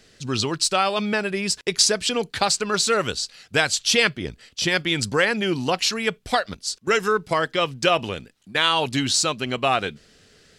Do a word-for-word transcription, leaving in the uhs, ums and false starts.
resort-style amenities, exceptional customer service. That's Champion. Champion's brand new luxury apartments. River Park of Dublin. Now do something about it.